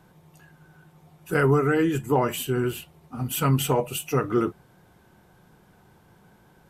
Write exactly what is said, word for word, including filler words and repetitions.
There were raised voices and some sort of struggle.